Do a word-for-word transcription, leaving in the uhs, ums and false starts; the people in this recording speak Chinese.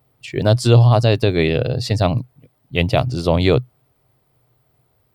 学。那之后他在这个线上演讲之中也有